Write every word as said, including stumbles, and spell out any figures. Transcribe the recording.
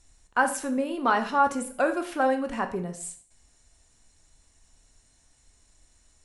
As for me, my heart is overflowing with happiness.